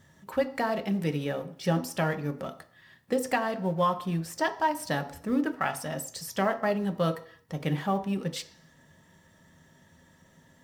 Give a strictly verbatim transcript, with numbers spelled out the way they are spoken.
Quick Guide and Video, Jumpstart Your Book. This guide will walk you step by step through the process to start writing a book that can help you achieve